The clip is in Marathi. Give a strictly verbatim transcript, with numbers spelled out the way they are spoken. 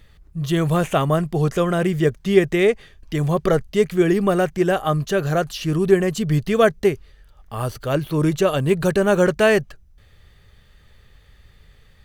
जेव्हा सामान पोहोचवणारी व्यक्ती येते तेव्हा प्रत्येक वेळी मला तिला आमच्या घरात शिरू देण्याची भीती वाटते. आजकाल चोरीच्या अनेक घटना घडतायत.